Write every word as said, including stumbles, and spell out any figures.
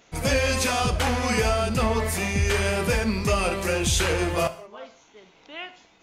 Ve gjabuja noci edhe mbar preshe